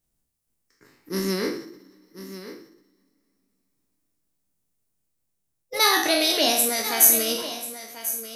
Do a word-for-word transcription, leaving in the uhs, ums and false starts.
Uhum, uhum. Não, pra mim mesma, eu faço meio.